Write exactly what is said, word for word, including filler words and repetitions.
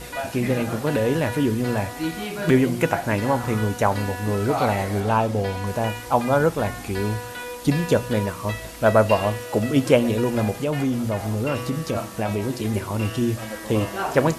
Chị cho này cũng có để ý là ví dụ như là build cái tặc này đúng không, thì người chồng một người rất là reliable, người ta ông đó rất là kiểu chính trực này nọ, và bà vợ cũng y chang vậy luôn, là một giáo viên và một người rất là chính trực, làm việc với chị nhỏ này kia. Thì trong cái